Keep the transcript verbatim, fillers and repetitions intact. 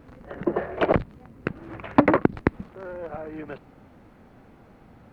Uh, how you, Mister